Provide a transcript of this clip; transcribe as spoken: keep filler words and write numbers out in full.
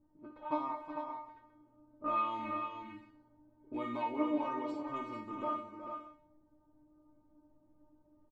Um, when my well water wasn't pumping,